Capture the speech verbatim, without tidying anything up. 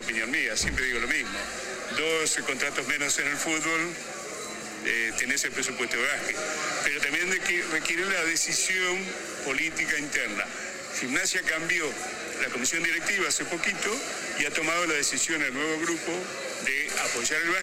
Opinión mía, siempre digo lo mismo. Dos contratos menos en el fútbol, eh, tenés el presupuesto de básquet. Pero también requiere la decisión política interna. Gimnasia cambió la comisión directiva hace poquito y ha tomado la decisión el nuevo grupo de apoyar el básquet.